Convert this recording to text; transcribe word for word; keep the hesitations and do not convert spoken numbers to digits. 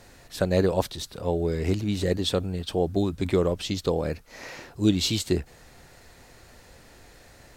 Sådan er det oftest, og øh, heldigvis er det sådan, jeg tror, boet blev gjort op sidste år, at ude de sidste